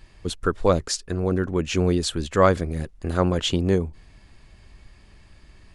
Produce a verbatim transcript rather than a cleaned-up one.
was perplexed and wondered what Julius was driving at and how much he knew.